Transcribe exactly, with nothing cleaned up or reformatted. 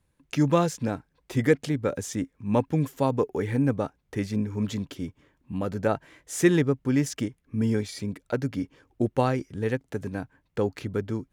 ꯀ꯭ꯌꯨꯕꯥꯁꯅ ꯊꯤꯒꯠꯂꯤꯕ ꯑꯁꯤ ꯃꯄꯨꯡ ꯐꯥꯕ ꯑꯣꯏꯍꯟꯅꯕ ꯊꯤꯖꯤꯟ ꯍꯨꯝꯖꯤꯟꯈꯤ꯫ ꯃꯗꯨꯗ ꯁꯤꯜꯂꯤꯕ ꯄꯨꯂꯤꯁꯀꯤ ꯃꯤꯑꯣꯏꯁꯤꯡ ꯑꯗꯨꯒꯤ ꯎꯄꯥꯏ ꯂꯩꯔꯛꯇꯗꯅ ꯇꯧꯈꯤꯕꯗꯨ